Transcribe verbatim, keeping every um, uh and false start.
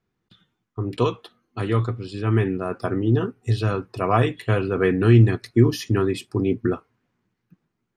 Amb tot, allò que precisament la determina és el treball que esdevé no inactiu sinó disponible.